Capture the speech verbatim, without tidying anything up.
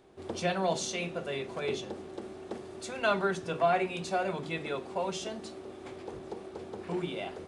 general shape of the equation. Two numbers dividing each other will give you a quotient. Booyah.